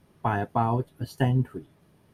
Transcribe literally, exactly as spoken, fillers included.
by about a century.